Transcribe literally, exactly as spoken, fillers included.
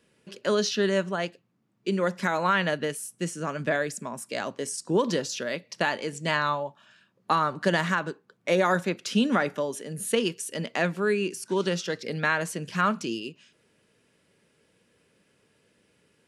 illustrative, like in North Carolina, this this is on a very small scale, this school district that is now um, going to have A R fifteen rifles in safes in every school district in Madison County.